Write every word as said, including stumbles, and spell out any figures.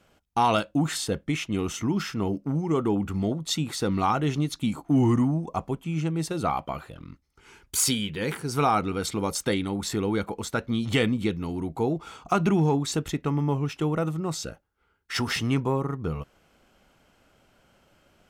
ale už se pyšnil slušnou úrodou dmoucích se mládežnických uhrů a potížemi se zápachem. Psí dech zvládl veslovat stejnou silou jako ostatní jen jednou rukou a druhou se přitom mohl šťourat v nose. Šušnibor byl